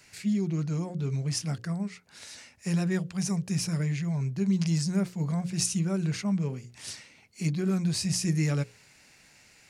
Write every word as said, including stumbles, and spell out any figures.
Fille au doigt d'or de Maurice Lachange. Elle avait représenté sa région en deux mille dix-neuf au Grand Festival de Chambéry. Et de l'un de ses C D à la